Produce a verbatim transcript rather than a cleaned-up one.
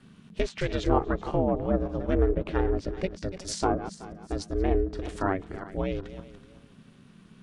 History does not record whether the women became as addicted to soap as the men to the fragrant weed.